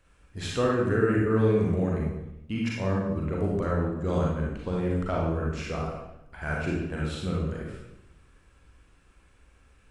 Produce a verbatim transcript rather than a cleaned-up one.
It started very early in the morning, each armed with a double-barreled gun and plenty of powder and shot, a hatchet and a snow knife.